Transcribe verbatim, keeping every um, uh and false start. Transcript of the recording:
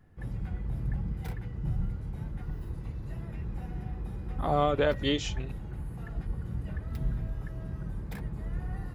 اه ده افيشن.